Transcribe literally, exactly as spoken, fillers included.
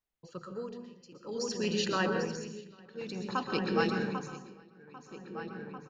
for coordinating all Swedish libraries, including public libraries.